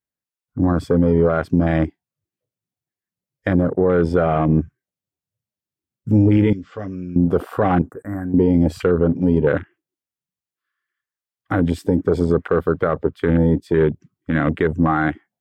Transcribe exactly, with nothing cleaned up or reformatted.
I want to say maybe last May. And it was um, leading from the front and being a servant leader. I just think this is a perfect opportunity to, you know, give my